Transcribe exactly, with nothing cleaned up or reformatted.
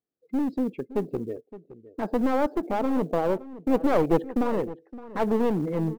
Come and see what your kids did. I said, no, that's okay. I don't want to bother. He goes, no. He goes, come on in. I go in, and